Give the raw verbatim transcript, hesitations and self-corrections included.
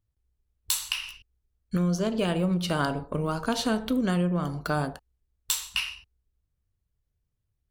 Nooza ryari omu kyaro orwakashatu nari orwa mukaaga?